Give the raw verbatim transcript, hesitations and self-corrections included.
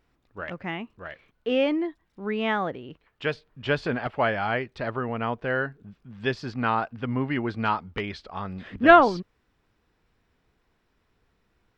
Right. Okay? Right. In reality... Just just an F Y I to everyone out there, this is not... The movie was not based on this. No.